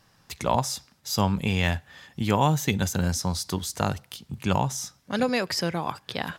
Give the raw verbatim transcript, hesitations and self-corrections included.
glas som är, jag ser nästan en sån stor stark glas. Men de är också raka.